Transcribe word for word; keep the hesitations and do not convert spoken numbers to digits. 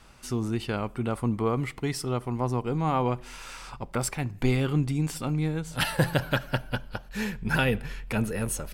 so sicher, ob du da von Bourbon sprichst oder von was auch immer, aber ob das kein Bärendienst an mir ist? Nein, ganz ernsthaft.